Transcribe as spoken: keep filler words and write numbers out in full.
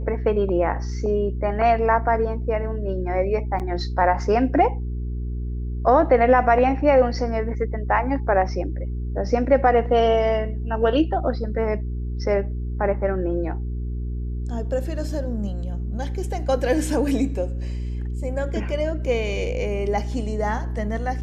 preferirías? ¿Si tener la apariencia de un niño de diez años para siempre o tener la apariencia de un señor de setenta años para siempre? O sea, ¿siempre parecer un abuelito o siempre ser, parecer un niño? Ay, prefiero ser un niño. No es que esté en contra de los abuelitos, sino que creo que eh, la agilidad, tener la